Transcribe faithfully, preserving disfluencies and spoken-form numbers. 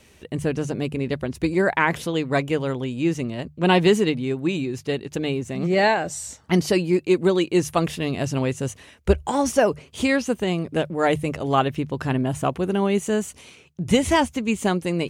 And so it doesn't make any difference. But you're actually regularly using it. When I visited you, we used it. It's amazing. Yes. And so you, it really is functioning as an oasis. But also, here's the thing that where I think a lot of people kind of mess up with an oasis. This has to be something that